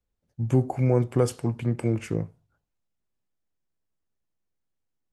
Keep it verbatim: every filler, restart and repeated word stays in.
Beaucoup moins de place pour le ping-pong, tu vois.